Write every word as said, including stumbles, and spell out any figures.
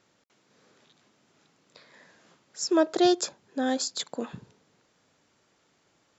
смотреть настьку